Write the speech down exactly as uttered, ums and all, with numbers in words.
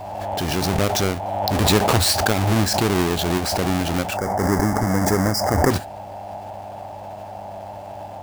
Czyli, że zobaczę, gdzie kostka mnie skieruje, jeżeli ustalimy, że na przykład pod jedynką będzie maska pod...